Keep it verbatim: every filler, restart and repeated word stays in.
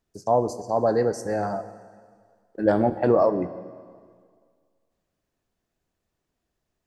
استصعب استصعب عليه، بس هي العموم حلو قوي.